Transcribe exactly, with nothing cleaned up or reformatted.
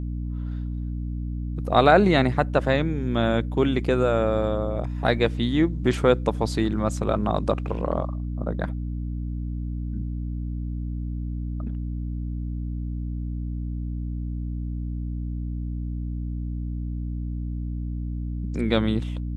على الاقل يعني حتى فاهم آه، كل كده حاجة فيه بشوية تفاصيل مثلا اقدر آه، اراجعها. جميل.